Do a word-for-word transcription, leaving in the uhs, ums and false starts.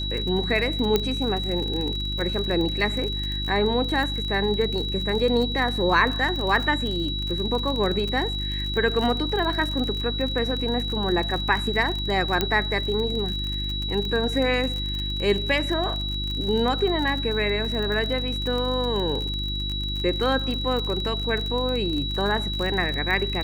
eh, mujeres, muchísimas, en, por ejemplo en mi clase, hay muchas que están, que están llenitas o altas, o altas y pues un poco gorditas, pero como tú trabajas con tu propio peso, tienes como la capacidad de aguantarte a ti misma. Entonces, el peso no tiene nada que ver, ¿eh? O sea, de verdad yo he visto de todo tipo, con todo cuerpo, y todas se pueden agarrar y